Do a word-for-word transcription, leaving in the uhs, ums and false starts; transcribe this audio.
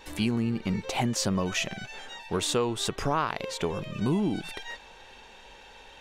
feeling intense emotion, were so surprised or moved